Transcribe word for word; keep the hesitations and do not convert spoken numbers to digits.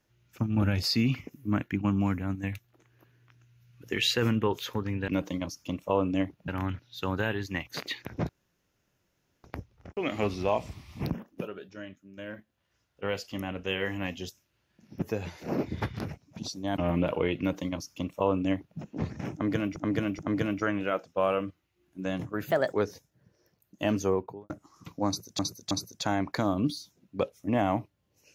From what I see, there might be one more down there. But there's seven bolts holding that. Nothing else can fall in there. That on. So that is next. Coolant hose is off. A little bit drained from there. The rest came out of there, and I just put the piece of nano on that way. Nothing else can fall in there. I'm gonna, I'm gonna, I'm gonna drain it out the bottom, and then refill it with AMSOIL coolant once the once the once the time comes. But for now,